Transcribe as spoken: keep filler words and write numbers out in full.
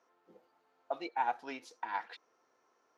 of the athlete's action.